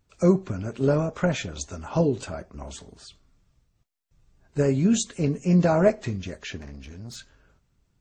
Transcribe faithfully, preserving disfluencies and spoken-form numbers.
open at lower pressures than hole-type nozzles. They're used in indirect injection engines,